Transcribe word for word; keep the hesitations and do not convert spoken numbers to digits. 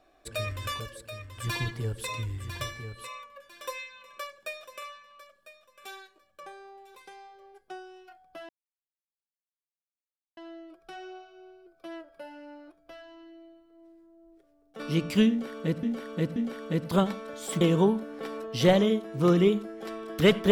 Du côté obscur, du côté obscur. J'ai cru être, être, être un super-héros, j'allais voler très très